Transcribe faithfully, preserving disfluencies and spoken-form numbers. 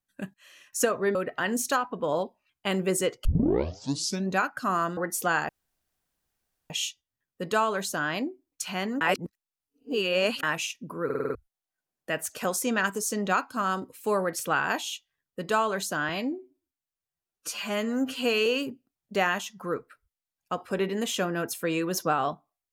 So remote Unstoppable and visit Katherine.com forward slash the dollar sign ten hash group. That's KelseyMatheson.com forward slash the dollar sign ten K dash group. I'll put it in the show notes for you as well.